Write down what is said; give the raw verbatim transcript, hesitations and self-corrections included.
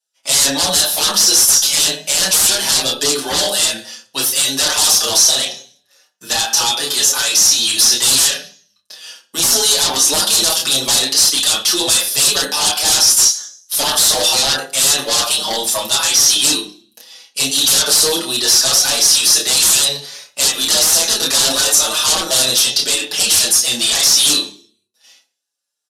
and one that pharmacists can and should have a big role in within their hospital setting. That topic is I C U sedation. Recently, I was lucky enough to be invited to speak on two of my favorite podcasts, Farm So Hard and Walking Home from the I C U. In each episode, we discuss I C U sedation, and we dissected the guidelines on how to manage intubated patients in the I C U.